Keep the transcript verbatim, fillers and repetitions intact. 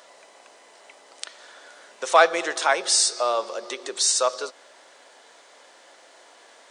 The five major types of addictive substances.